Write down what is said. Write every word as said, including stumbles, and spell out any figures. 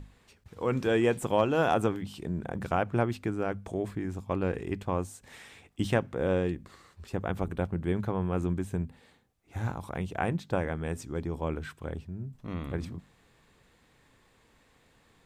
Und äh, jetzt Rolle, also ich, in Greipel habe ich gesagt, Profis, Rolle, Ethos. Ich habe äh, ich hab einfach gedacht, mit wem kann man mal so ein bisschen, ja, auch eigentlich einsteigermäßig über die Rolle sprechen. Hm. Weil ich